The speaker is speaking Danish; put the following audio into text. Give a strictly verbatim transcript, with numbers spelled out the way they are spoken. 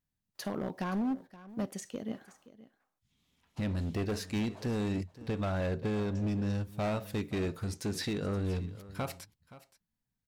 tolv år gammel, hvad der sker der? Jamen det der skete, det var, at min far fik konstateret kræft.